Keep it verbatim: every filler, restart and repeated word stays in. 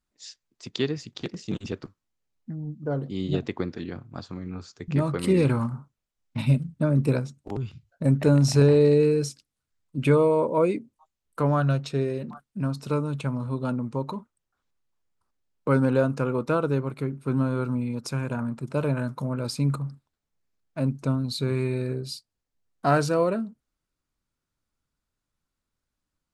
S- Si quieres, si quieres, inicia tú. Mm, Dale, Y ya no, te cuento yo, más o menos, de qué no fue mi... quiero. No mentiras. Uy, Entonces, yo hoy, como anoche nos trasnochamos jugando un poco, pues me levanté algo tarde porque pues me dormí exageradamente tarde, eran como las cinco. Entonces, a esa hora